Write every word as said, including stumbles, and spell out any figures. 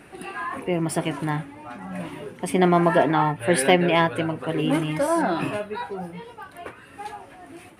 Pero masakit na. Kasi namamaga na. First time ni ate magpalinis.